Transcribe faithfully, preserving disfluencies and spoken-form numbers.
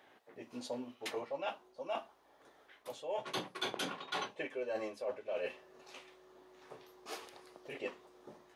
En liten sånn bortover, sånn ja. Sånn ja. Og så trykker du den inn så hardt du klarer. Trykk inn.